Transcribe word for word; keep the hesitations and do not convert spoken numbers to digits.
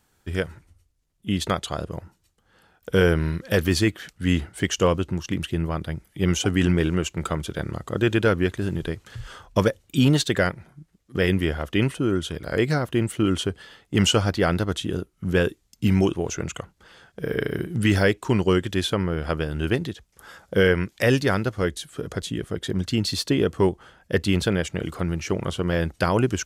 det her i snart tredive år. Øhm, at hvis ikke vi fik stoppet den muslimske indvandring, jamen så ville Mellemøsten komme til Danmark. Og det er det, der er virkeligheden i dag. Og hver eneste gang, hvad end vi har haft indflydelse eller ikke har haft indflydelse, jamen så har de andre partier været imod vores ønsker. Øh, vi har ikke kunnet rykke det, som øh, har været nødvendigt. Øh, alle de andre partier, for eksempel, de insisterer på, at de internationale konventioner, som er en daglig